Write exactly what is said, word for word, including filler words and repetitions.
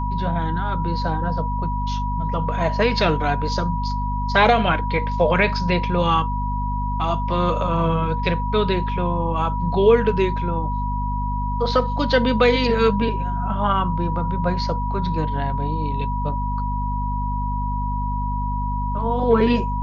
जो है ना अभी सारा सब कुछ मतलब ऐसा ही चल रहा है अभी सब। सारा मार्केट, फॉरेक्स देख लो आप आप क्रिप्टो देख लो, आप गोल्ड देख लो, तो सब कुछ अभी भाई अभी हाँ अभी अभी भाई सब कुछ गिर रहा है भाई लगभग। तो वही